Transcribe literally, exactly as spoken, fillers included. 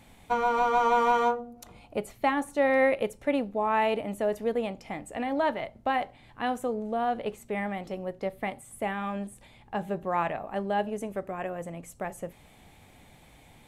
It's faster, it's pretty wide, and so it's really intense, and I love it. But I also love experimenting with different sounds of vibrato. I love using vibrato as an expressive